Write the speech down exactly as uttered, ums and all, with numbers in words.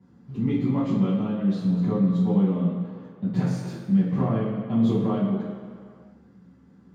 Mitt i matchen där Niners mot Cardinals var jag en test med Prime, Amazon Prime och